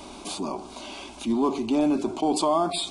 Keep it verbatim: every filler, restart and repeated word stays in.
flow. If you look again at the pulse ox,